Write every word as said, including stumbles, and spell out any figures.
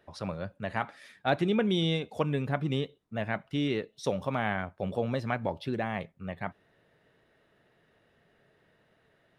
บอกเสมอนะครับทีนี้มันมีคนหนึ่งครับพี่นี้นะครับที่ส่งเข้ามาผมคงไม่สามารถบอกชื่อได้นะครับ